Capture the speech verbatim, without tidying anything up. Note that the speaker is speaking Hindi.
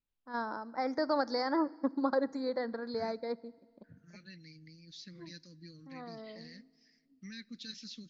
हाँ, एल्टो तो मत ले आना। मारुति एट हंड्रेड ले आएगा ही। अरे नहीं नहीं, उससे बढ़िया तो अभी ऑलरेडी है। हाँ। मैं कुछ ऐसे सोच